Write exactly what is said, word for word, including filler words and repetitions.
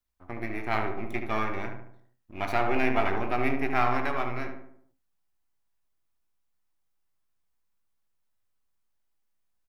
Thông tin thể thao thì cũng chưa coi nữa. Mà sao bữa nay bà lại quan tâm đến thể thao hay đá banh đấy?